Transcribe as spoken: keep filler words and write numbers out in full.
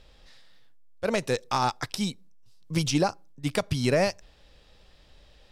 permette a, a chi vigila di capire